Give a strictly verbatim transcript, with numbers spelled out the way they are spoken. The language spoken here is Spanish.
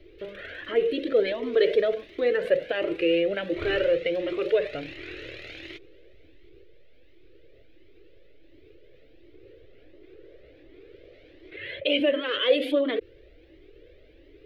Ay, típico de hombres que no pueden aceptar que una mujer tenga un mejor puesto. Es verdad, ahí fue una...